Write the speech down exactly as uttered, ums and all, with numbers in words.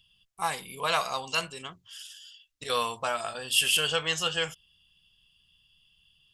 Ah, igual a- abundante, ¿no? Digo, para, yo, yo, yo pienso yo.